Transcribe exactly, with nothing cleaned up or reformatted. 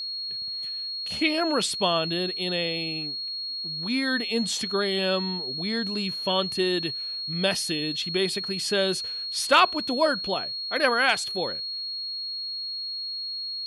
Cam responded in a weird Instagram, weirdly fonted message. He basically says, "Stop with the wordplay. I never asked for it."